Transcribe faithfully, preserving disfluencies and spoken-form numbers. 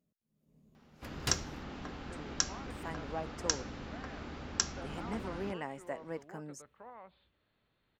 Find the right tool. They had never realized that Red comes